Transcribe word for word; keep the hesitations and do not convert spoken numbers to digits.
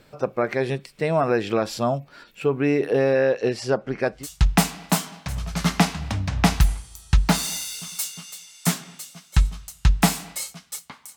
Para que a gente tenha uma legislação sobre é, esses aplicativos.